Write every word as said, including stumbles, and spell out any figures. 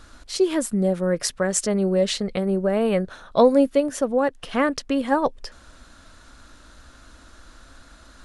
She has never expressed any wish in any way and only thinks of what can't be helped.